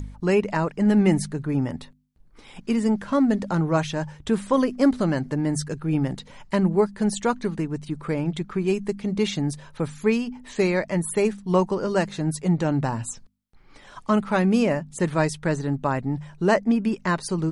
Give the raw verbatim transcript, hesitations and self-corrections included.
laid out in the Minsk Agreement. It is incumbent on Russia to fully implement the Minsk Agreement and work constructively with Ukraine to create the conditions for free, fair, and safe local elections in Donbass. On Crimea, said Vice President Biden, let me be absolutely